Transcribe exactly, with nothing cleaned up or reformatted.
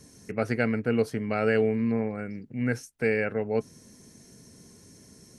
y básicamente los invade uno en un este robot